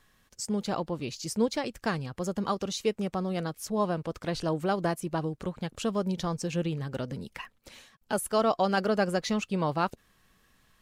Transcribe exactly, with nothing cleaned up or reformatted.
snucia opowieści, snucia i tkania. Poza tym autor świetnie panuje nad słowem, podkreślał w laudacji Paweł Pruchniak, przewodniczący jury nagrody Nike. A skoro o nagrodach za książki mowa,